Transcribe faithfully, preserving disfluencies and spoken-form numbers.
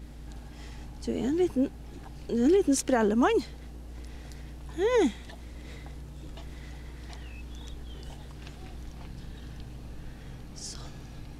Du er en liten, du er en liten sprellemann. Hmm. Sånn.